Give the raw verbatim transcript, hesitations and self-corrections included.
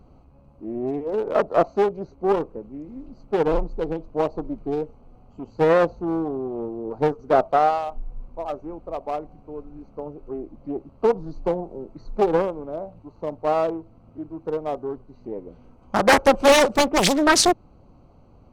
E a, a ser dispor, e esperamos que a gente possa obter sucesso, resgatar, fazer o trabalho que todos estão, que todos estão esperando, né, do Sampaio e do treinador que chega. Roberto, foi, foi inclusive mais